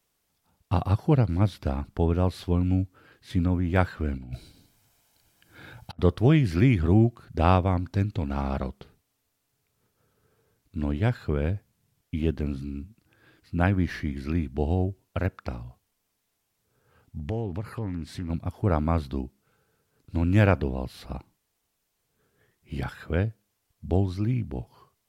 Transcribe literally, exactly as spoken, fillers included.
A Achura Mazda povedal svojmu synovi Jachvemu: A do tvojich zlých rúk dávam tento národ. No Jachve, jeden z, z najvyšších zlých bohov, reptal. Bol vrcholným synom Achura Mazdu, no neradoval sa. Jachve bol zlý boh